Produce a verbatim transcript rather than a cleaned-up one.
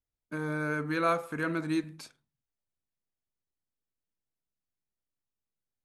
آه بيلعب في ريال مدريد.